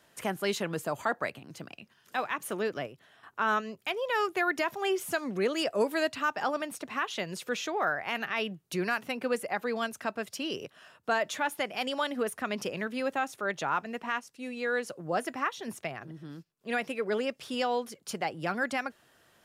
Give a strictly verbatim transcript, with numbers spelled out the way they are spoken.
cancellation was so heartbreaking to me. Oh, absolutely. Um, and, you know, there were definitely some really over-the-top elements to Passions, for sure. And I do not think it was everyone's cup of tea. But trust that anyone who has come in to interview with us for a job in the past few years was a Passions fan. Mm-hmm. You know, I think it really appealed to that younger demographic.